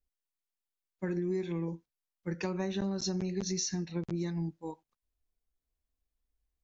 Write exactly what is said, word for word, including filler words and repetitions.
Per lluir-lo, perquè el vegen les amigues i s'enrabien un poc.